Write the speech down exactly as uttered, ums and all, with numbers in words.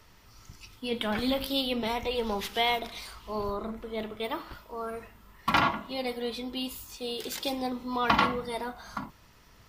ये ट्रॉली रखी है, ये मैट है, ये माउस पैड और वगैरह वगैरह। और ये डेकोरेशन पीस है, इसके अंदर मार्किंग वगैरह